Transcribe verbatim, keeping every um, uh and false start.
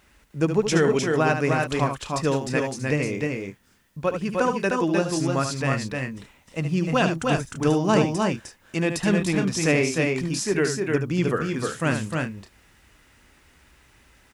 The butcher would gladly have talked till next day, but he felt that the lesson must end, and he wept with delight in attempting to say he considered the beaver his friend.